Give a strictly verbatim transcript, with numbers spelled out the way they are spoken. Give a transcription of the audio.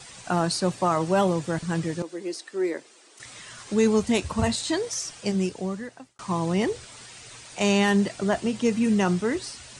uh, so far, well over one hundred over his career. We will take questions in the order of call-in. And let me give you numbers.